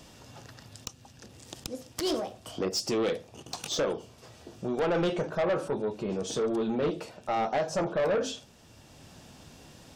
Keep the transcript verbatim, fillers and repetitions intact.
Let's do it. Let's do it. So, we want to make a colorful volcano, so we'll make, uh, add some colors.